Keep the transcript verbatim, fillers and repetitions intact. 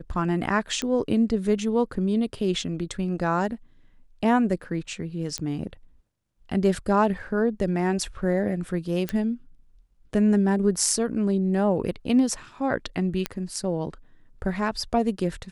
upon an actual individual communication between God and the creature he has made. And if God heard the man's prayer and forgave him, then the man would certainly know it in his heart and be consoled, perhaps by the gift of